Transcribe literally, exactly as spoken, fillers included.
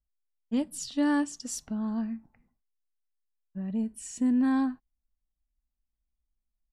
It's just a spark, but it's enough